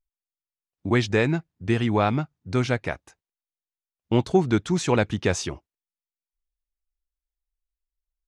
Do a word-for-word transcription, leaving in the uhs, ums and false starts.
Weshden, Berrywam, Doja Cat. On trouve de tout sur l'application.